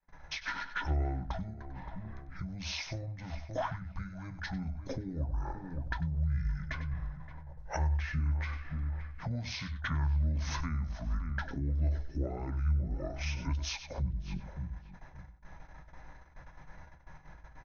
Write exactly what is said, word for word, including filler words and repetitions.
childhood, he was fond of creeping into a corner to read, and yet he was a general favourite all the while he was at school.